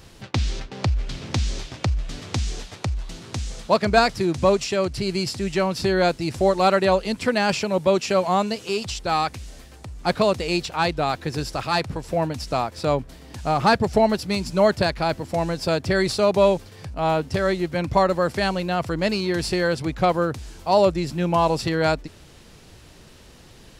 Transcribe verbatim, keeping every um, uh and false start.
Welcome back to Boat Show T V. Stu Jones here at the Fort Lauderdale International Boat Show on the H dock. I call it the H I dock because it's the high performance dock. So uh, high performance means Nortec high performance. Uh, Terry Sobo, uh, Terry, you've been part of our family now for many years here as we cover all of these new models here at the